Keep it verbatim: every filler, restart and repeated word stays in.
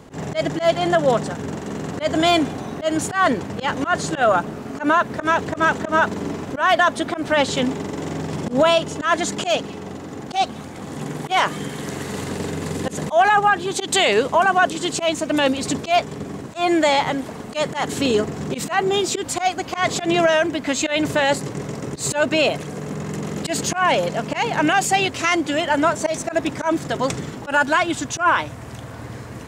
Let the blade in the water. Let them in. Let them stand. Yeah, much slower. Come up, come up, come up, come up. Right up to compression. Wait. Now just kick. Kick. Yeah. That's all I want you to do. All I want you to change at the moment is to get in there and get that feel. If that means you take the catch on your own because you're in first, so be it. Just try it, okay? I'm not saying you can do it. I'm not saying it's going to be comfortable, but I'd like you to try.